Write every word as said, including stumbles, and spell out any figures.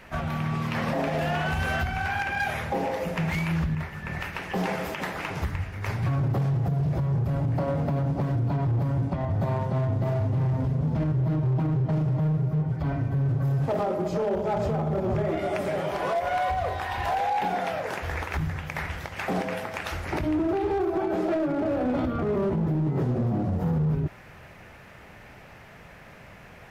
Joel, that's up for the bass.